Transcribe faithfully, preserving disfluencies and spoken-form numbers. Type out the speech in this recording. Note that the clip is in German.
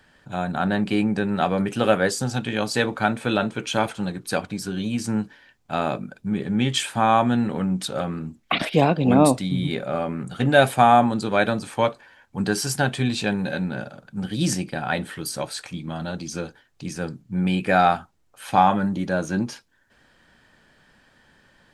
äh, in anderen Gegenden. Aber Mittlerer Westen ist natürlich auch sehr bekannt für Landwirtschaft und da gibt es ja auch diese riesen äh, Mi- Milchfarmen und, ähm, Ach ja, und genau. die Mhm. ähm, Rinderfarmen und so weiter und so fort. Und das ist natürlich ein, ein, ein riesiger Einfluss aufs Klima, ne? Diese, diese Mega-Farmen, die da sind.